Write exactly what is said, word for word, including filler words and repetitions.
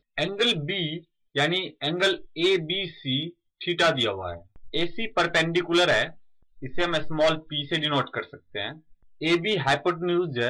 Angle B यानी angle A B C theta दिया हुआ है। ए सी परपेंडिकुलर है, इसे हम स्मॉल पी से डिनोट कर सकते हैं। ए बी हाइपोटेन्यूज है